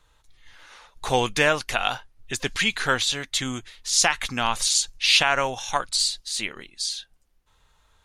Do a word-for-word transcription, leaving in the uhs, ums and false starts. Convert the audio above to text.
Koudelka is the precursor to Sacnoth's Shadow Hearts series.